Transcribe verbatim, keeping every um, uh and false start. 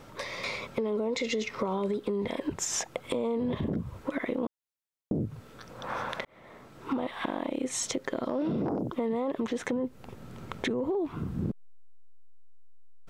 And I'm going to just draw the indents in where I want my eyes to go. And then I'm just going to do a hole.